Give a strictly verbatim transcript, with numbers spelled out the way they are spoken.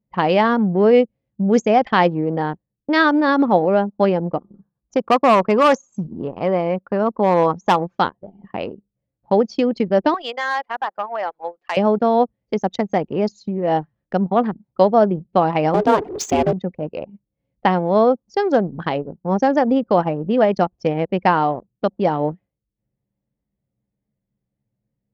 睇啊，唔會唔會寫得太遠啊，啱啱好啦，可以咁講。即係嗰個佢嗰個視野咧，佢嗰個手法咧係好超絕嘅。當然啦，坦白講，我又冇睇好多即係十七世紀嘅書啊，咁可能嗰個年代係有好多人寫得出嘅嘅。但係我相信唔係嘅，我相信呢個係呢位作者比較獨有。